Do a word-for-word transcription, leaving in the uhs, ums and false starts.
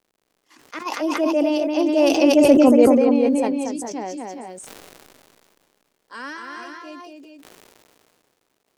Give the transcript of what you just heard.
Ah, el que tiene, el que, el que se convierte en salchichas. Ah,